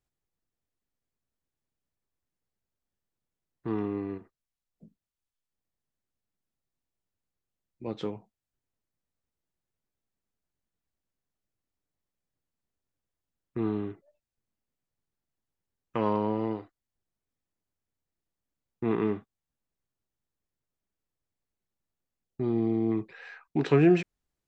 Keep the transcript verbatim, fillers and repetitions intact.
음, 맞아. 음, 아, 음, 음, 음, 뭐 점심시간